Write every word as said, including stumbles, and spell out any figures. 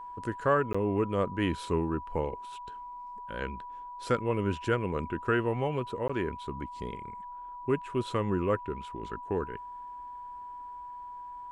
But the cardinal would not be so repulsed, and sent one of his gentlemen to crave a moment's audience of the king, which with some reluctance was accorded.